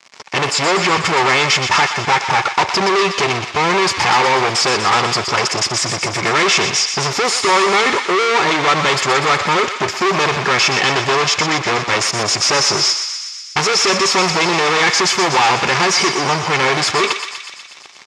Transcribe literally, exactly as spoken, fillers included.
And it's your job to arrange and pack the backpack optimally, getting bonus power when certain items are placed in specific configurations. There's a full story mode or a run-based roguelike mode with full meta progression and a village to rebuild based on your successes. As I said, this one's been in early access for a while, but it has hit one point oh this week,